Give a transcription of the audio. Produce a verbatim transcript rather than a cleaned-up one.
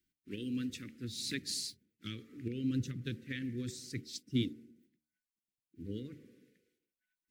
Romans chapter six, uh, Romans chapter ten, verse sixteen. Lord,